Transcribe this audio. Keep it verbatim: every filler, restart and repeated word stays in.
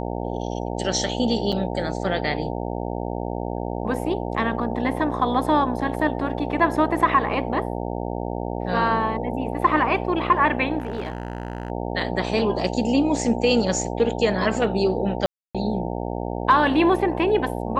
ترشحي لي ايه ممكن اتفرج عليه؟ بصي، انا كنت لسه مخلصه مسلسل تركي كده، بس هو تسع حلقات بس. اه. فلذيذ، تسع حلقات والحلقه أربعين دقيقه. لا ده حلو، ده اكيد ليه موسم تاني، اصل التركي انا عارفه بيبقوا مطولين. اه، ليه موسم تاني بس